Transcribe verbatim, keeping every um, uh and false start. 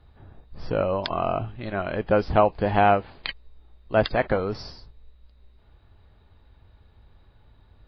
So, uh, you know, it does help to have less echoes.